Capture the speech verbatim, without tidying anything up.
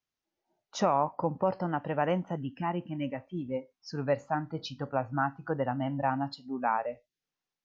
Ciò comporta una prevalenza di cariche negative sul versante citoplasmatico della membrana cellulare.